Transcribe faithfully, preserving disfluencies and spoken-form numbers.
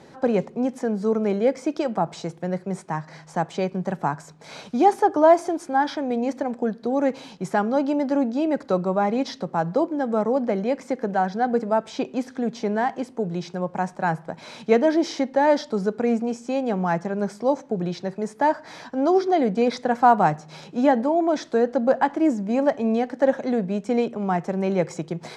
Запрет нецензурной лексики в общественных местах, сообщает Интерфакс. Я согласен с нашим министром культуры и со многими другими, кто говорит, что подобного рода лексика должна быть вообще исключена из публичного пространства. Я даже считаю, что за произнесение матерных слов в публичных местах нужно людей штрафовать. И я думаю, что это бы отрезвило некоторых любителей матерной лексики.